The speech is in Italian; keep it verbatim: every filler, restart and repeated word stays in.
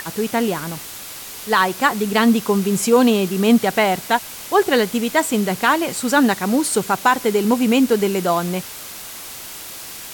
italiano. Laica, di grandi convinzioni e di mente aperta, oltre all'attività sindacale, Susanna Camusso fa parte del movimento delle donne